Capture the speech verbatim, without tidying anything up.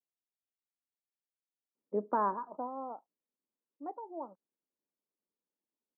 หรือเปล่า? ก็ไม่ต้องห่วง